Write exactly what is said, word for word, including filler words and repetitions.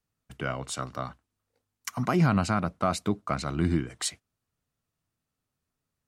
yhtyä otsaltaan. Onpa ihana saada taas tukkansa lyhyeksi.